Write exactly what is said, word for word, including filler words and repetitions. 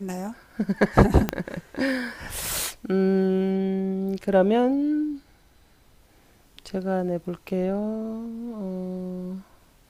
나요? 음, 그러면 제가 내볼게요. 어...